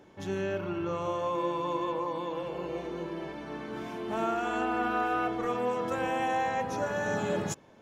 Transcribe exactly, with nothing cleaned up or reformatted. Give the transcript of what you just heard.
a proteggerci.